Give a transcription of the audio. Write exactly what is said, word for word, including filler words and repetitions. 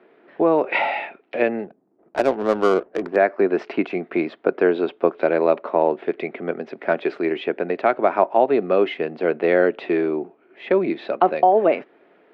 Well, and I don't remember exactly this teaching piece, but there's this book that I love called fifteen Commitments of Conscious Leadership, and they talk about how all the emotions are there to show you something. Always.